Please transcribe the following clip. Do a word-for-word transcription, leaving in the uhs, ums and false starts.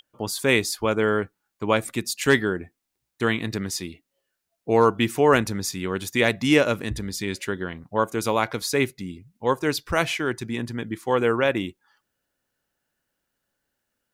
people's face, whether the wife gets triggered during intimacy or before intimacy, or just the idea of intimacy is triggering, or if there's a lack of safety, or if there's pressure to be intimate before they're ready.